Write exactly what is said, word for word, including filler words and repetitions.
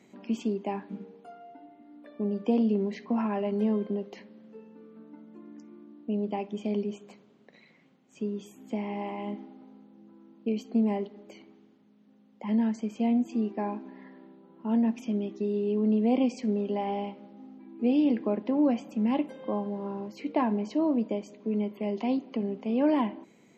küsida, kuni tellimus kohale on jõudnud või midagi sellist, siis just nimelt tänase seansiga annaksimegi universumile veel kord uuesti märku oma südamesoovidest, kui need veel täitunud ei ole.